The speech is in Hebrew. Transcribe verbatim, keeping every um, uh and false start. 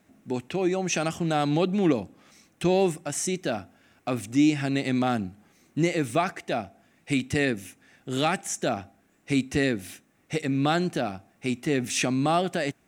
באותו יום שאנחנו נעמוד מולו, טוב עשית, עבדי הנאמן, נאבקת היטב, רצת היטב, האמנת היטב, שמרת את